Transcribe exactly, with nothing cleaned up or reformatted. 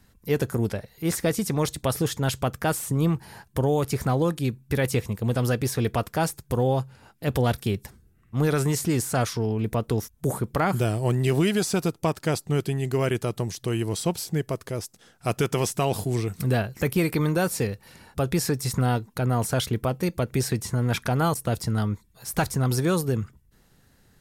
Это круто. Если хотите, можете послушать наш подкаст с ним про технологии пиротехника. Мы там записывали подкаст про Apple Arcade. Мы разнесли Сашу Лепоту в пух и прах. Да, он не вывез этот подкаст, но это не говорит о том, что его собственный подкаст от этого стал хуже. Да, такие рекомендации. Подписывайтесь на канал Саши Лепоты, подписывайтесь на наш канал, ставьте нам, ставьте нам звезды.